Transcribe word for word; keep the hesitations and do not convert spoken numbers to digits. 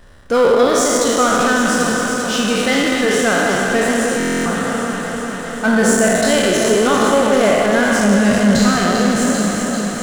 Though Ulysses took on counsel, she defended herself in the presence of God, and the spectators could not forbear pronouncing her entirely innocent.